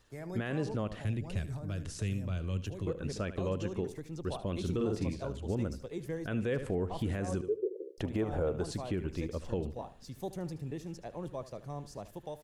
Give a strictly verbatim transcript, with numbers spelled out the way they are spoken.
Man is not handicapped by the same biological and psychological responsibilities as woman, and therefore he has the to give her the security of home. See full terms and conditions at ownersbox dot com slash football.